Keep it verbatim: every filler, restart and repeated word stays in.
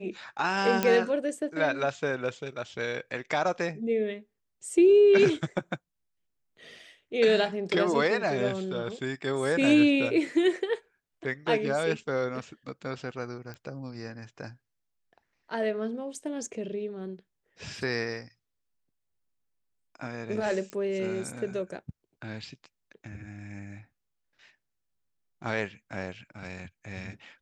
¿En qué Ah, deporte se la, hacen? la sé, la sé, la sé. El karate. Dime. Sí. Y de la Qué cintura es el buena cinturón, esta, ¿no? sí, qué buena esta. Sí. Tengo Aquí llaves, sí. pero no, sé- no tengo cerradura. Está muy bien esta. Además me gustan las que riman. Sí, a ver Vale, pues te esta. toca. A ver si... t- eh, a ver, a ver, a ver. eh,